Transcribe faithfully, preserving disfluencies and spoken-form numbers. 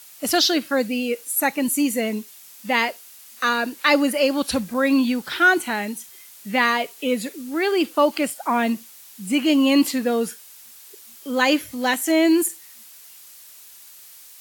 especially for the second season, that um, I was able to bring you content that is really focused on digging into those life lessons